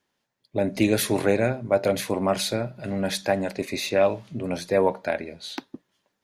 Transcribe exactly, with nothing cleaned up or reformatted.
L'antiga sorrera va transformar-se en un estany artificial d'unes deu hectàrees.